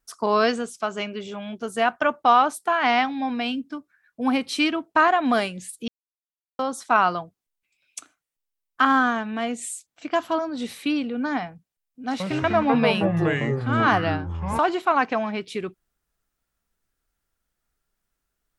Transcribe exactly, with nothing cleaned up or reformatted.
coisas, fazendo juntas, e a proposta é um momento, um retiro para mães. E as pessoas falam, ah, mas ficar falando de filho, né? Acho que não é meu momento. Cara, só de falar que é um retiro